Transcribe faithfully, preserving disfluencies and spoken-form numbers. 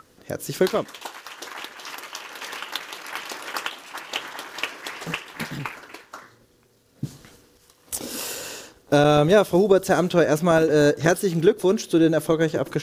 Herzlich willkommen. Ähm, ja, Frau Hubert, Herr Amthor, erstmal äh, herzlichen Glückwunsch zu den erfolgreich abgeschlossenen